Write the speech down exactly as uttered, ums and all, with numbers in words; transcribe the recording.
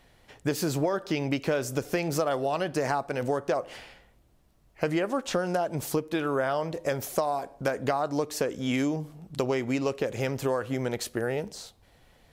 This is working because the things that I wanted to happen have worked out. Have you ever turned that and flipped it around and thought that God looks at you the way we look at him through our human experience?